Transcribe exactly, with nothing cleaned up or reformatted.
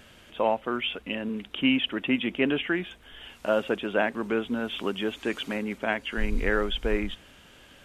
offers in key strategic industries uh, such as agribusiness, logistics, manufacturing, aerospace,